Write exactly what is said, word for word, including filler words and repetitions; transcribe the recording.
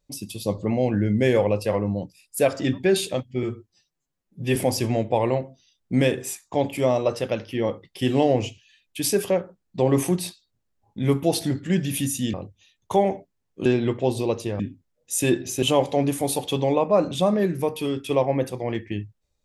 c'est tout simplement le meilleur latéral au monde. Certes, il pêche un peu défensivement parlant, mais quand tu as un latéral qui, qui longe, tu sais, frère, dans le foot, le poste le plus difficile, quand le poste de latéral, c'est c'est genre ton défenseur te donne la balle, jamais il va te, te la remettre dans les pieds.